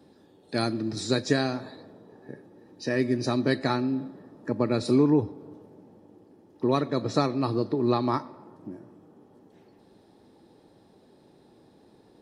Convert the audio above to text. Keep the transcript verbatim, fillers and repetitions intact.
Dan tentu saja saya ingin sampaikan kepada seluruh keluarga besar Nahdlatul Ulama,